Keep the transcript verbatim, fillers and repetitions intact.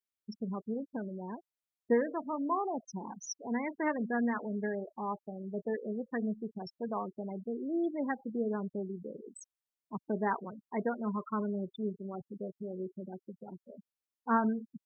This can help you determine that. There is a hormonal test, and I actually haven't done that one very often, but there is a pregnancy test for dogs, and I believe they have to be around thirty days for that one. I don't know how commonly it's used unless you go to a reproductive doctor. Um,